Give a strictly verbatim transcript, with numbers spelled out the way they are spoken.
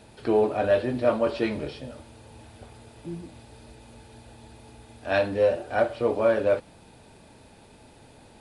school, and I didn't have much English, you know. Mm-hmm. And uh, after a while,